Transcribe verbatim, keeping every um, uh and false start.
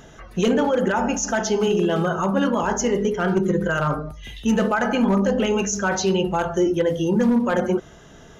எந்த ஒரு கிராபிக்ஸ் காட்சியுமே இல்லாம அவ்வளவு ஆச்சரியத்தை காண்பித்திருக்கிறாராம். இந்த படத்தின் மொத்த கிளைமேக்ஸ் காட்சியினை பார்த்து எனக்கு இன்னமும் படத்தின்